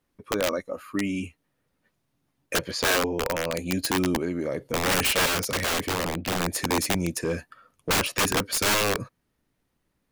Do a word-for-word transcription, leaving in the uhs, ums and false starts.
put out like a free episode on like YouTube. It'd be like the one shot. It's like, hey, if you want to get into this, you need to watch this episode.